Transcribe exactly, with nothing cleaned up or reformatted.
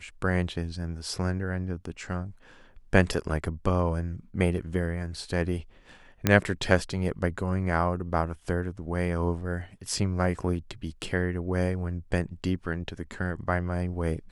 branches and the slender end of the trunk, bent it like a bow and made it very unsteady. And after testing it by going out about a third of the way over, it seemed likely to be carried away when bent deeper into the current by my weight.